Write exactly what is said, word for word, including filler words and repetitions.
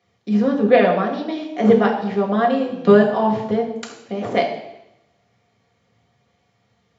you don't want to grab your money meh as in but if your money burn off then very sad